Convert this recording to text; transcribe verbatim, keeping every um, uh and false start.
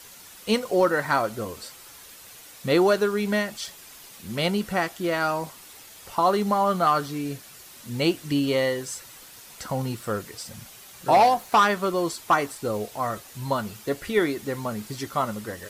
in order how it goes. Mayweather rematch, Manny Pacquiao, Paulie Malignaggi, Nate Diaz, Tony Ferguson. Right. All five of those fights, though, are money. They're period, they're money, because you're Conor McGregor.